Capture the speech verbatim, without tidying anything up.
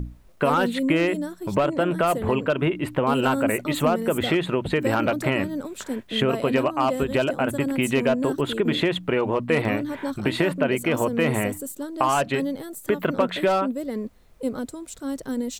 कांच के बर्तन का भूलकर भी इस्तेमाल ना करें। इस बात का विशेष रूप से ध्यान रखें। सूर्य को जब आप जल अर्पित कीजिएगा तो उसके विशेष प्रयोग होते हैं, विशेष तरीके होते हैं। आज पितृपक्ष का